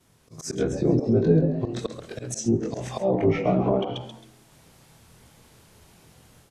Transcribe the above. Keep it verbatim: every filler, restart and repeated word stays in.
Oxidationsmittel und wird ergänzend auf Haut und Schleimhäute.